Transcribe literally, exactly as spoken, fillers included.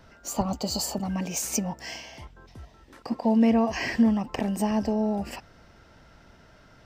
Stanotte sono stata malissimo. Cocomero, non ho pranzato,